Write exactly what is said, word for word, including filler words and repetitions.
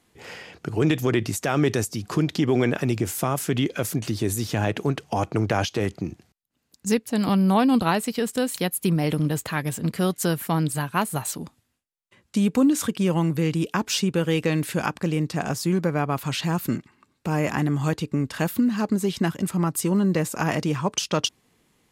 Begründet wurde dies damit, dass die Kundgebungen eine Gefahr für die öffentliche Sicherheit und Ordnung darstellten. siebzehn Uhr neununddreißig ist es, jetzt die Meldung des Tages in Kürze von Sarah Sassou. Die Bundesregierung will die Abschieberegeln für abgelehnte Asylbewerber verschärfen. Bei einem heutigen Treffen haben sich nach Informationen des A R D Hauptstadt